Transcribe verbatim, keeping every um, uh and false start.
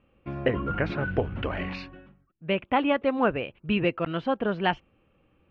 Endocasa punto es. Bectalia te mueve. Vive con nosotros las